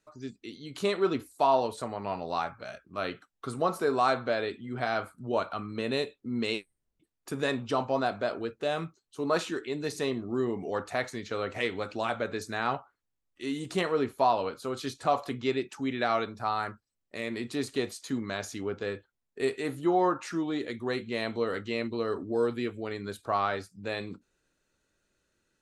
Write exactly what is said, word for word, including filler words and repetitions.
because you can't really follow someone on a live bet, like because once they live bet it, you have what a minute maybe to then jump on that bet with them. So unless you're in the same room or texting each other like, hey, let's live bet this now, you can't really follow it. So it's just tough to get it tweeted out in time, and it just gets too messy with it. If you're truly a great gambler, a gambler worthy of winning this prize, then